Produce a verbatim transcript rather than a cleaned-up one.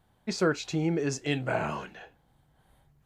Research team is inbound.